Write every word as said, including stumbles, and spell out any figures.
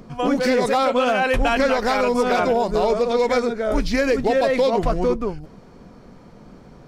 O que jogar no lugar do Ronaldo, o dinheiro é igual pra todo mundo.